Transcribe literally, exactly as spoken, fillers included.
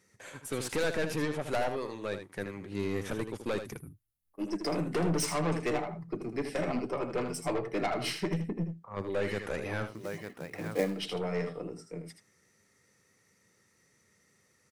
بس المشكله ما كانش بينفع في الالعاب الاونلاين، كان بيخليك اوف لاين كده. كنت بتقعد جنب اصحابك تلعب، كنت بجد فعلا بتقعد جنب اصحابك تلعب. والله كانت ايام، والله كانت كانت ايام. ايام مش طبيعيه خالص.